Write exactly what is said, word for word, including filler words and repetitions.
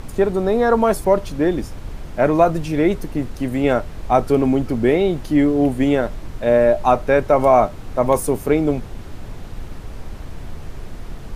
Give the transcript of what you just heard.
esquerdo nem era o mais forte deles. Era o lado direito que, que vinha atuando muito bem, que o Vinha é, até estava tava sofrendo um